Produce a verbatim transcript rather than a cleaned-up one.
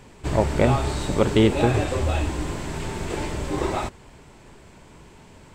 Oke, seperti itu.